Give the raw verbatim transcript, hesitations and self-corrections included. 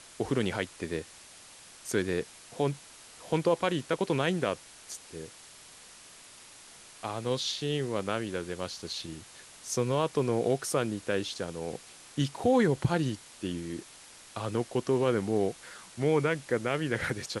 お風呂に入ってて、それでほん本当はパリ行ったことないんだっつって、あのシーンは涙出ましたし、その後の奥さんに対してあの行こうよパリっていうあの言葉でもうもうなんか涙が出ちゃって